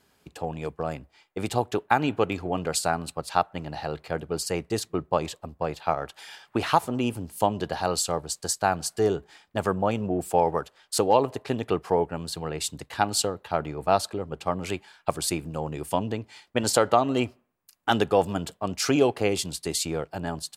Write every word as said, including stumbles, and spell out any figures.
Tony O'Brien. If you talk to anybody who understands what's happening in healthcare, they will say this will bite and bite hard. We haven't even funded the health service to stand still, never mind move forward. So all of the clinical programmes in relation to cancer, cardiovascular, maternity have received no new funding. Minister Donnelly and the government on three occasions this year announced